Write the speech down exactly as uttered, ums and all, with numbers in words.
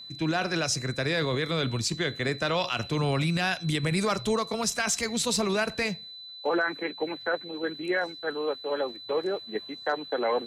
Titular de la Secretaría de Gobierno del municipio de Querétaro, Arturo Molina. Bienvenido, Arturo, ¿cómo estás? Qué gusto saludarte. Hola, Ángel, ¿cómo estás? Muy buen día, un saludo a todo el auditorio y aquí estamos a la orden.